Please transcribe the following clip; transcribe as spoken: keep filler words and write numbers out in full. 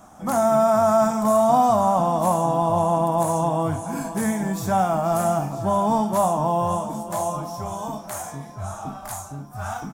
من وای این شب